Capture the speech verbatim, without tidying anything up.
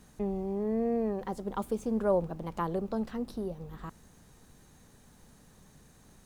อืมอาจจะเป็นออฟฟิศซินโดรมกับเป็นอาการเริ่มต้นข้างเคียงนะคะ